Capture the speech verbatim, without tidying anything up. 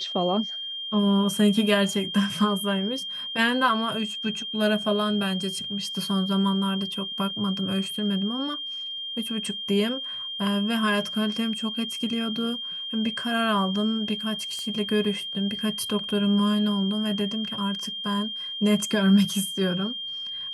falan. O seninki gerçekten fazlaymış. Ben de ama üç buçuklara falan bence çıkmıştı. Son zamanlarda çok bakmadım, ölçtürmedim ama üç buçuk diyeyim. Ee, ve hayat kalitemi çok etkiliyordu. Bir karar aldım, birkaç kişiyle görüştüm, birkaç doktora muayene oldum ve dedim ki artık ben net görmek istiyorum.